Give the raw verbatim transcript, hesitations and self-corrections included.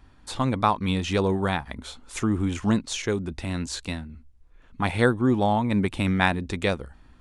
hung about me as yellow rags, through whose rents showed the tanned skin. My hair grew long and became matted together.